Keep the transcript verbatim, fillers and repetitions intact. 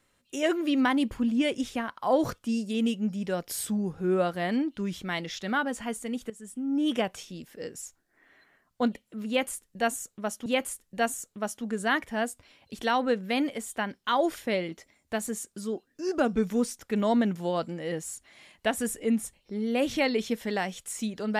irgendwie manipuliere ich ja auch diejenigen, die dort zuhören, durch meine Stimme. Aber es das heißt ja nicht, dass es negativ ist. Und jetzt das, was du jetzt das, was du gesagt hast, ich glaube, wenn es dann auffällt, dass es so überbewusst genommen worden ist, dass es ins Lächerliche vielleicht zieht. Und bei